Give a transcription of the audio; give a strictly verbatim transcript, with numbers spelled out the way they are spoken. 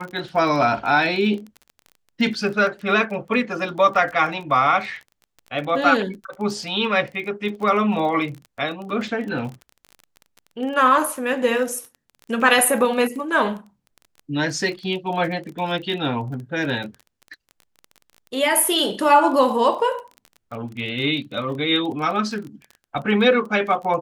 Como é que eles falam lá? Aí, tipo, você faz filé com fritas, ele bota a carne embaixo, aí bota a Hum. frita por cima, aí fica tipo ela mole. Aí eu não gostei, não. Nossa, meu Deus. Não parece ser bom mesmo, não. Não é sequinho como a gente come aqui, não. É diferente. E assim, tu alugou roupa? Aluguei, aluguei eu, lá na, ci- a primeira para ir para